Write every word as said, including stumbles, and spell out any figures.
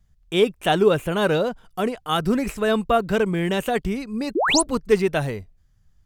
एक चालू असणारं आणि आधुनिक स्वयंपाकघर मिळण्यासाठी मी खूप उत्तेजित आहे.